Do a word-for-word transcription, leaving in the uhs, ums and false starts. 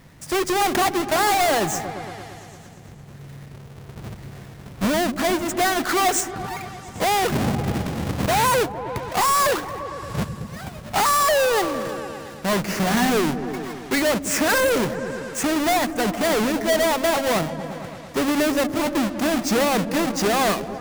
Switch one, copy powers! Move pages down across! Oh! Oh! Oh! Oh! Okay! We got two! Two left, okay, we got out that one! Did we lose a puppy? Good job, good job!